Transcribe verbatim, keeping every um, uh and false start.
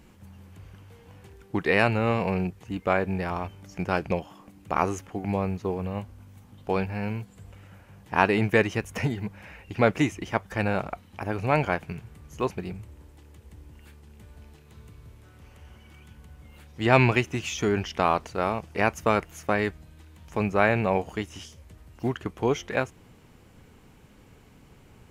Gut, er, ne? Und die beiden, ja, sind halt noch Basis-Pokémon, so, ne? Wollenhelm. Ja, den werde ich jetzt, denke ich mal. Ich meine, please, ich habe keine Attacke zum Angreifen. Was ist los mit ihm? Wir haben einen richtig schönen Start, ja. Er hat zwar zwei von seinen auch richtig gut gepusht erst.